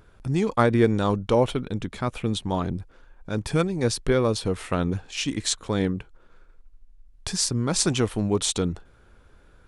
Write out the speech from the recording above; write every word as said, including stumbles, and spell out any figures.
A new idea now darted into Catherine's mind, and turning as pale as her friend, she exclaimed, "'Tis a messenger from Woodston."